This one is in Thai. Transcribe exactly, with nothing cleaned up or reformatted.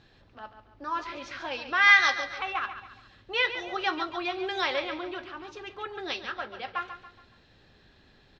แบบนอนเฉยๆมากอ่ะก็แค่อยากเนี่ยกูอย่างมึงกูยังเหนื่อยเลยเนี่ยมึงหยุดทำให้ชีวิตกูเหนื่อยมากกว่านี้ได้ปะ